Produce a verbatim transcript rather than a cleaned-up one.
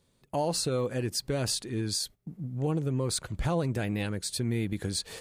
also, at its best, is one of the most compelling dynamics to me, because